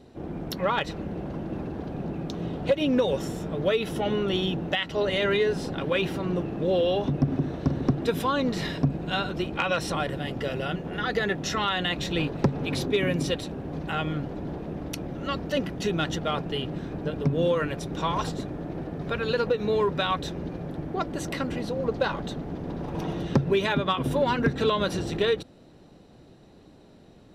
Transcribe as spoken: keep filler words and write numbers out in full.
Right, heading north, away from the battle areas, away from the war, to find uh, the other side of Angola. I'm now going to try and actually experience it, um, not think too much about the, the, the war and its past, but a little bit more about what this country is all about. We have about four hundred kilometers to go.